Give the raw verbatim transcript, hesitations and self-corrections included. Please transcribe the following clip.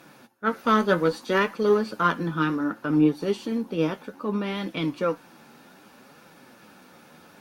Her father was Jack Louis Ottenheimer, a musician, theatrical man, and joke.